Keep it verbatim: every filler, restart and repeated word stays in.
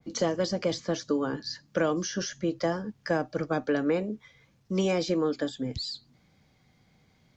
utilitzades aquestes dues, però hom sospita que probablement n'hi hagi moltes més.